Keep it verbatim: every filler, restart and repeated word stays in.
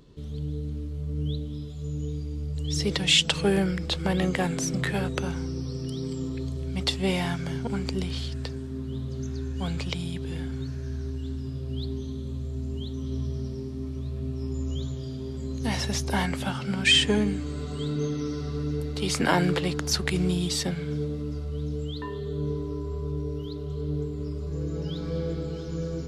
Sie durchströmt meinen ganzen Körper mit Wärme und Licht und Liebe. Es ist einfach nur schön, diesen Anblick zu genießen.